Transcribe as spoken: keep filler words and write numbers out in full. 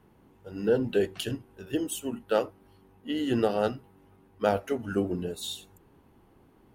Nnan-d dakken d imsulta i yenɣan Maɛṭub Lwennas.